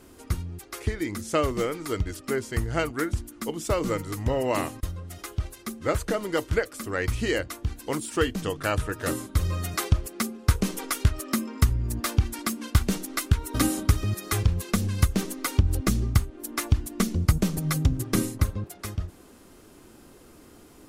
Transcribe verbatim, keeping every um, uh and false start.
killing thousands and displacing hundreds of thousands more. That's coming up next right here on Straight Talk Africa.